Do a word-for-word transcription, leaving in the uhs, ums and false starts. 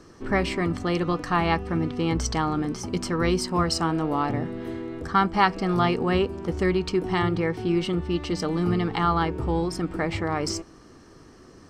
Pressure inflatable kayak from Advanced Elements. It's a racehorse on the water. Compact and lightweight, the thirty-two pound Air Fusion features aluminum alloy poles and pressurized